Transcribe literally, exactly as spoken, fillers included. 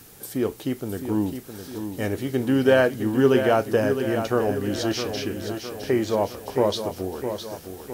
feel, keeping the groove. And if you can do that, you really got that internal musicianship that pays off across the board.